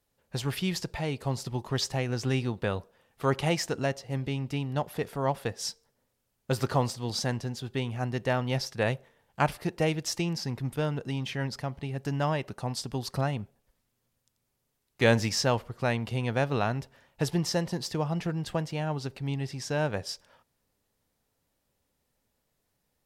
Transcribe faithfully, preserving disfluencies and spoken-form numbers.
has refused to pay Constable Chris Taylor's legal bill for a case that led to him being deemed not fit for office. As the constable's sentence was being handed down yesterday, Advocate David Steenson confirmed that the insurance company had denied the constable's claim. Guernsey's self-proclaimed King of Everland has been sentenced to one hundred twenty hours of community service